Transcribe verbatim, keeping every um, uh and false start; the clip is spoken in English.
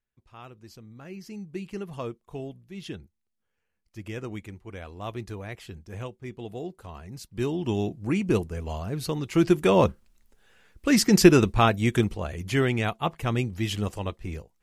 part of this amazing beacon of hope called Vision. Together we can put our love into action to help people of all kinds build or rebuild their lives on the truth of God. Please consider the part you can play during our upcoming Vision-a-thon appeal.